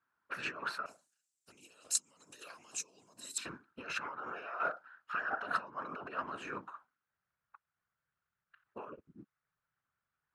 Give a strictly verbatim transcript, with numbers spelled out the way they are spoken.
Yoksa yaratmanın bir amacı olmadığı için yaşamanın veya hayatta kalmanın da bir amacı yok.